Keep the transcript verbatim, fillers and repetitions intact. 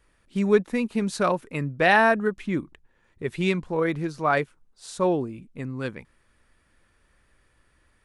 He would think himself in bad repute if he employed his life solely in living.